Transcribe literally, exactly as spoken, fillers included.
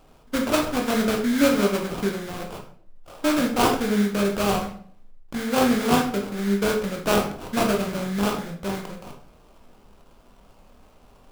His death had been a miserable proceeding. Swimming faster than you go fast, and running rashes when you go from a bus, smothered under a mountain of blankets.